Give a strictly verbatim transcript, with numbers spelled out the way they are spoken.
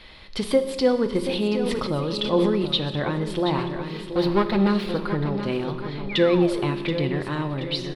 To sit still with his hands closed over each other on his lap was work enough for Colonel Dale during his after-dinner hours.